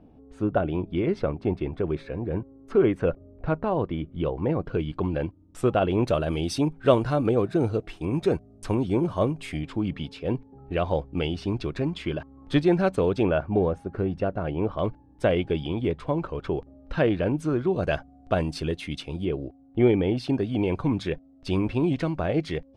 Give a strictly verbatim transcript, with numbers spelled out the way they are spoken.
斯大林也想见见这位神人，测一测他到底有没有特异功能。斯大林找来梅辛，让他没有任何凭证从银行取出一笔钱，然后梅辛就真去了。只见他走进了莫斯科一家大银行，在一个营业窗口处泰然自若地办起了取钱业务。因为梅辛的意念控制，仅凭一张白纸